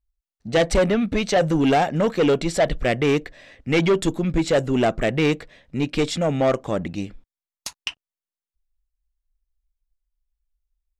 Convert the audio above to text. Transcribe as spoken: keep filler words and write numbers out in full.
Jatend mpich adhula nokelo tisat pradek ne jotuk mpich adhula pradek nikech nomor kodgi.